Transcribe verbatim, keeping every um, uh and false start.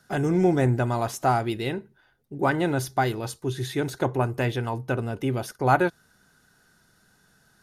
En un moment de malestar evident, guanyen espai les posicions que plantegen alternatives clares